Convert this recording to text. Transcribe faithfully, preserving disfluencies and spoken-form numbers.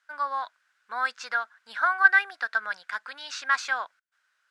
語をもう一度日本語の意味とともに確認しましょう。